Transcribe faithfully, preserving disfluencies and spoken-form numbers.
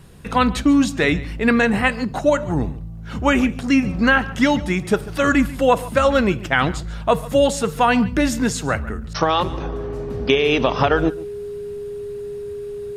on Tuesday in a Manhattan courtroom, where he pleaded not guilty to thirty-four felony counts of falsifying business records. Trump gave one hundred